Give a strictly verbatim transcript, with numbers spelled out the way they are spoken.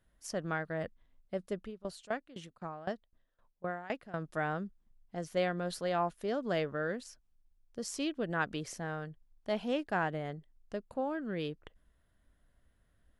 said Margaret, "if the people struck, as you call it, where I come from, as they are mostly all field laborers, the seed would not be sown, the hay got in, the corn reaped."